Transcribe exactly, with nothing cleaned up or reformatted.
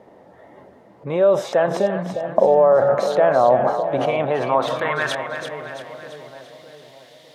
Niels Stenson, or Steno, became his most famous